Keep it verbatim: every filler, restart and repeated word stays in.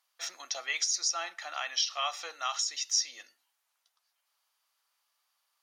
Unterwegs zu sein kann eine Strafe nach sich ziehen.